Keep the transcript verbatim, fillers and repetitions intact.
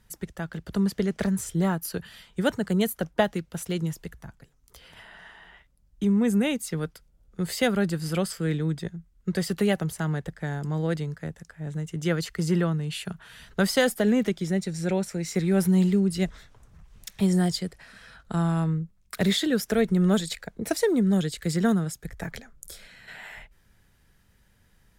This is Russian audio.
спектакль, потом мы спели трансляцию. И вот, наконец-то, пятый, последний спектакль. И мы, знаете, вот все вроде взрослые люди. Ну, то есть это я там самая такая молоденькая, такая, знаете, девочка зеленая еще. Но все остальные такие, знаете, взрослые, серьезные люди. И, значит, эм, решили устроить немножечко, совсем немножечко зеленого спектакля.